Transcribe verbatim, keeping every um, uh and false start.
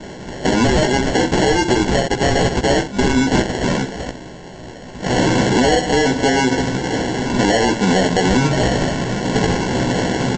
Ladies and gentlemen,